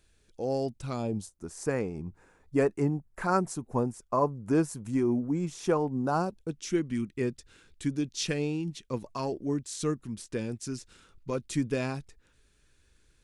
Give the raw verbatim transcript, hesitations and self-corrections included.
all times the same. Yet in consequence of this view, we shall not attribute it to the change of outward circumstances, but to that